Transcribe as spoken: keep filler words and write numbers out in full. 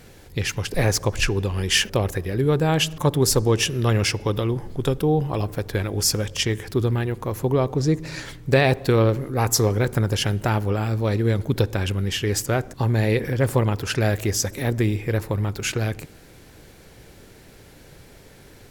és most ehhez kapcsolódóan is tart egy előadást. Kató Szabolcs nagyon sokoldalú kutató, alapvetően Ószövetség tudományokkal foglalkozik, de ettől látszólag rettenetesen távol állva egy olyan kutatásban is részt vett, amely református lelkészek, erdélyi református lelkészek,